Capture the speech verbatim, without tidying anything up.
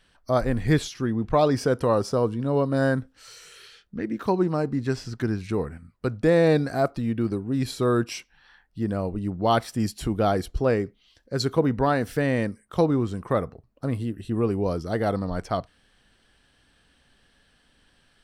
uh, in history, we probably said to ourselves, you know what, man, maybe Kobe might be just as good as Jordan. But then after you do the research, you know, you watch these two guys play. As a Kobe Bryant fan, Kobe was incredible. I mean, he he really was. I got him in my top